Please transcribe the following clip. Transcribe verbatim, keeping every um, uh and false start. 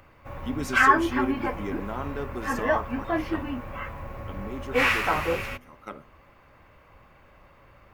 He was associated with the Ananda Bazar Party, a major public house in Calcutta.